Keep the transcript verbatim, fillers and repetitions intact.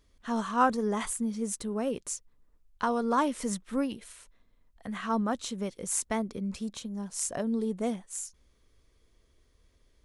How hard a lesson it is to wait. Our life is brief, and how much of it is spent in teaching us only this.